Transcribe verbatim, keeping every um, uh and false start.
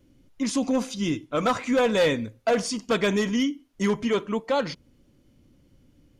Ils sont confiés à Marcus Allen, Alcide Paganelli et au pilote local